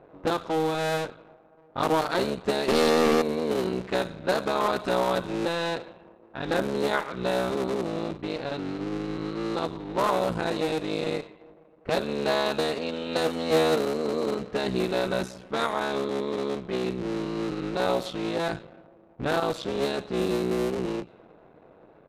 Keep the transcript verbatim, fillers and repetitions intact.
التقوى أرأيت إن كذب وتولى ألم يعلم بأن الله يرى كلا لئن لم ينته لنسفعا بالناصية ناصية